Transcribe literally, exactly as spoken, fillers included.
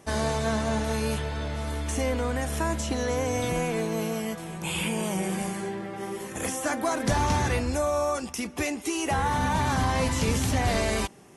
Se non è facile, eh, resta a guardare, non ti pentirai, ci sei.